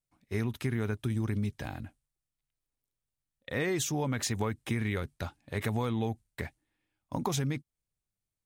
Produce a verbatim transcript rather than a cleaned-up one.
Ei ollut kirjoitettu juuri mitään. Ei suomeksi voi kirjoittaa, eikä voi lukke. Onko se mik...